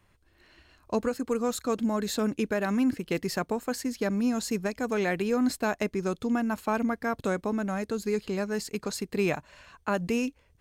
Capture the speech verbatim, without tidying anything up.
Ο πρωθυπουργός Σκοτ Μόρισον υπεραμείνθηκε της απόφασης για μείωση δέκα δολαρίων στα επιδοτούμενα φάρμακα από το επόμενο έτος δύο χιλιάδες είκοσι τρία, αντί